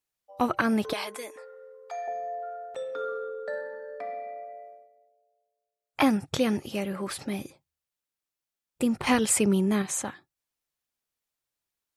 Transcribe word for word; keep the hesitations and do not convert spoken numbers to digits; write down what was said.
av Annika Hedin. Äntligen är du hos mig. Din päls i min näsa.